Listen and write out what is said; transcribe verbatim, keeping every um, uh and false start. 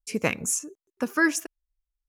two things. The first